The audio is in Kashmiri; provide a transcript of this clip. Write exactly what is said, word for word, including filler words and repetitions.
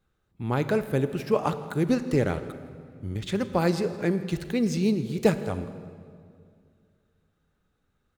مائیکل فیلپس چھ اکھ قٲبل تیراک۔ مےٚ چھنہٕ پَے ز أمۍ کتھ کٔنۍ زیٖنۍ ییٖتیٛاہ تمغہٕ۔